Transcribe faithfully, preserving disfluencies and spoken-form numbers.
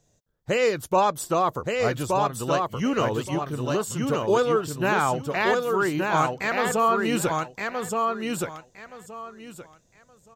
Hey, it's Bob Stauffer. Hey, I just Bob wanted to Stauffer. let you know that you can listen to Oilers Now ad-free on Amazon Music. On Amazon Music. On Amazon Music.